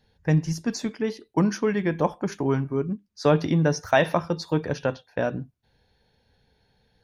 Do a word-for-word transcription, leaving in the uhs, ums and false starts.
Wenn diesbezüglich Unschuldige doch bestohlen würden, sollte ihnen das Dreifache zurückerstattet werden.